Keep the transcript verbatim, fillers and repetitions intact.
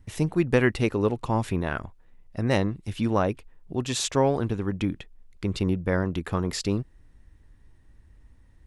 I think we'd better take a little coffee now, and then, if you like, we'll just stroll into the Redoute," continued Baron de Koningstein.